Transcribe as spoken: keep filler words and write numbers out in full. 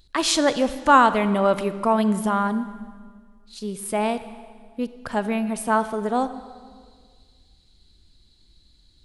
I shall let your father know of your goings-on, she said, recovering herself a little.